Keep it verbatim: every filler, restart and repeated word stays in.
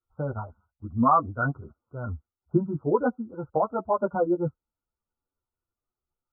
Fellreich. Guten Morgen, danke. Gern. Sind Sie froh, dass Sie Ihre Sportreporterkarriere